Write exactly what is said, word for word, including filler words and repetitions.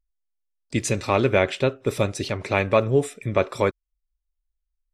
Die zentrale Werkstatt befand sich am Kleinbahnhof in Bad Kreuznach